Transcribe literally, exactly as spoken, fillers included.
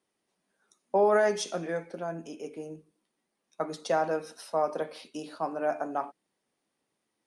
Óráid an Uachtaráin í Uiginn agus dealamh Phádraic í Chonradh a Nocraí.